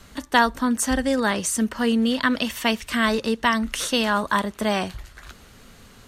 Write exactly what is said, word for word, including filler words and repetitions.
Ardal Pontarddulais yn poeni am effaith cau ei banc lleol ar y dre.